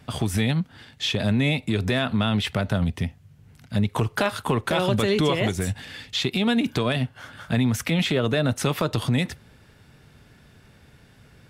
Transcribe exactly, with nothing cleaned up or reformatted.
אחוזים שאני יודע מה המשפט האמיתי. אני כל כך כל כך בטוח בזה, שאם אני טועה, אני מסכים שירדן עד סוף התוכנית,